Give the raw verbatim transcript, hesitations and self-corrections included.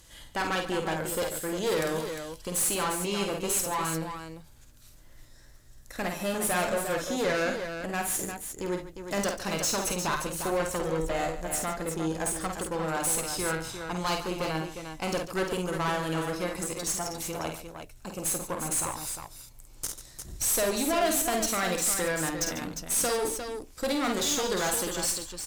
that might be a better fit for you. You can see on me that this one kind of hangs out over here, and that's, it would end up kind of tilting back and forth a little bit. That's not going to be as comfortable or as secure. I'm likely going to end up gripping the violin over here because it just doesn't feel like I can support myself. So you want to spend time experimenting. So putting on the shoulder rest, I just